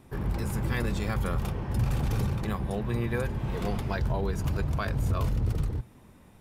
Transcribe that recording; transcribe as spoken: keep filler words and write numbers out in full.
is the kind that you have to, you know, hold when you do it. It won't like always click by itself.